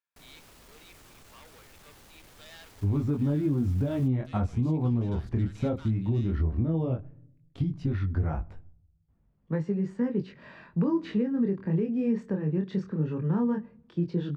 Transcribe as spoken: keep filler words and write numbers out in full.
возобновил издание основанного в тридцатые годы журнала «Китежград». Василий Савич был членом редколлегии староверческого журнала «Китежград».